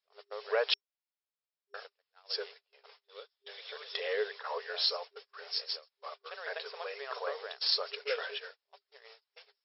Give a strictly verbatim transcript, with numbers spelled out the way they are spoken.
Wretched, said the king, you dare to call yourself the princess of Love and to lay claim to such a treasure.